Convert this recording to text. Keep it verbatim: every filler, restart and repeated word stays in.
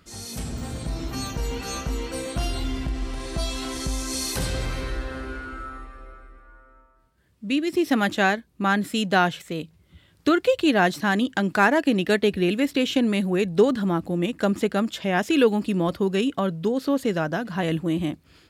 BBC समाचार मानसी दाश से। तुर्की की राजधानी अंकारा के निकट एक रेलवे स्टेशन में हुए दो धमाकों में कम से कम छियासी लोगों की मौत हो गई और दो सौ से ज्यादा घायल हुए हैं।